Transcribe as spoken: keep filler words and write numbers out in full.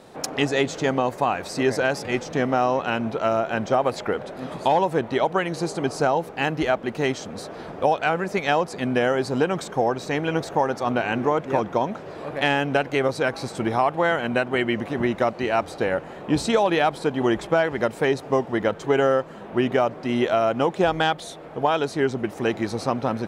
is H T M L five, C S S, okay. H T M L, and, uh, and JavaScript. All of it, the operating system itself and the applications. All, everything else in there is a Linux core, the same Linux core that's under Android, yep. called Gonk, okay. and that gave us access to the hardware, and that way we, we got the apps there. You see all the apps that you would expect. We got Facebook, we got Twitter, we got the uh, Nokia maps. The wireless here is a bit flaky, so sometimes it